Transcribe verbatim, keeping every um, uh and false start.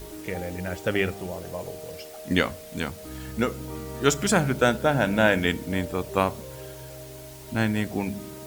eli näistä virtuaalivaluutoista. Joo, joo. No, jos pysähdytään tähän näin, niin, niin tota, näin niin kuin